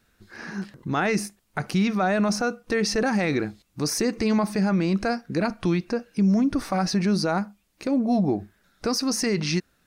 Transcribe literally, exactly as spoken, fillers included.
Mas aqui vai a nossa terceira regra. Você tem uma ferramenta gratuita e muito fácil de usar, que é o Google. Então, se você digita